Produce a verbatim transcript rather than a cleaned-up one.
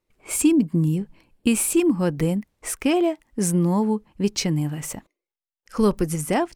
Сім днів і сім годин скеля знову відчинилася. Хлопець взяв